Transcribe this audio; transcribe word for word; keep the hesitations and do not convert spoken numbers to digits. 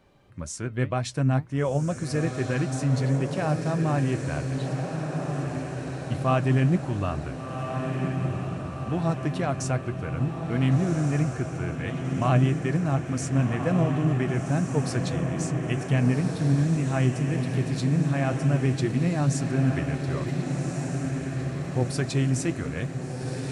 ve başta nakliye olmak üzere tedarik zincirindeki artan maliyetlerdir ifadelerini kullandı. Bu hattaki aksaklıkların, önemli ürünlerin kıtlığı ve maliyetlerin artmasına neden olduğunu belirten Coxsacchides, etkenlerin tümünün nihayetinde tüketicinin hayatına ve cebine yansıdığını belirtiyor. Coxsachides'e göre,